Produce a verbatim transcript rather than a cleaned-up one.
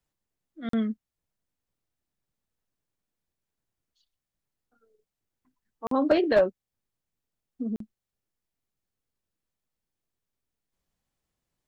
Ừ. Con không biết được.